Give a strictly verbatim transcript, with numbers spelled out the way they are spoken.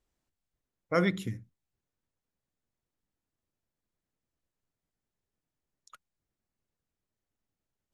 Tabii ki.